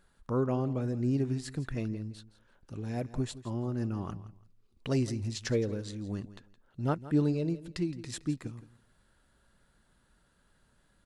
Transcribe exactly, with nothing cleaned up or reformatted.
Spurred on by the need of his companions, the lad pushed on and on, blazing his trail as he went, not feeling any fatigue to speak of.